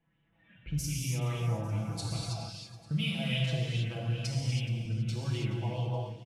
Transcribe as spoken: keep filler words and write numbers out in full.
P C B R or Windows. For me, I actually ended up attending the majority of all